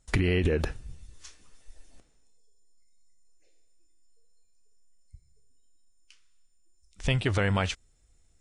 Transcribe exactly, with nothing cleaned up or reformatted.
created. Thank you very much.